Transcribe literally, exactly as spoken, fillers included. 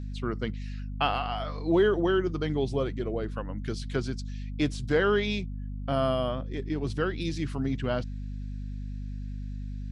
sort of thing. Uh, where where did the Bengals let it get away from them? Because because it's it's very uh, it, it was very easy for me to ask